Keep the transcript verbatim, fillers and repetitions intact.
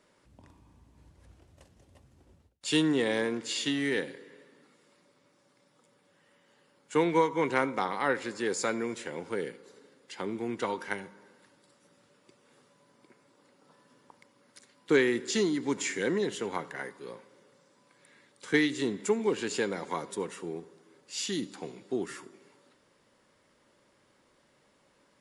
今年七月，中国共产党二十届三中全会成功召开，对进一步全面深化改革、推进中国式现代化作出系统部署。